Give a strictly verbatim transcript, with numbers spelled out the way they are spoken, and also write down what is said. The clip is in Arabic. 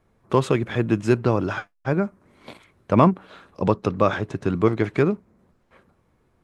طاسه، اجيب حته زبده ولا حاجه. تمام. ابطل بقى حته البرجر كده،